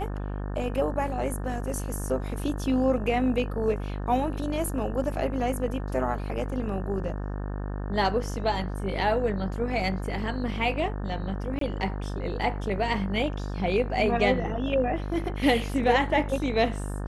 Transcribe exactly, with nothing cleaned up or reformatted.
آه، جو بقى العزبة، هتصحي الصبح في طيور جنبك، وعموما في ناس موجودة في قلب العزبة دي بترعى الحاجات اللي موجودة. لا بصي بقى، انت اول ما تروحي انت اهم حاجة لما تروحي الاكل، الاكل بقى هناك هيبقى ما- يجنن. ايوه. انت بقى بصي تاكلي بس.